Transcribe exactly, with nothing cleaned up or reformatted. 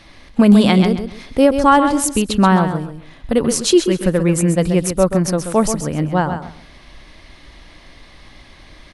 When he ended, they applauded his speech mildly, but it was chiefly for the reason that he had spoken so forcibly and well.